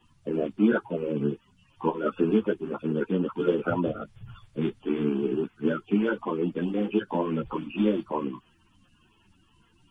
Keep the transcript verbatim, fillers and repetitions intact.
relativas con el, con la FEDETA, que es la Federación de Escuelas de Samba este, de Artigas, con la Intendencia, con la Policía y con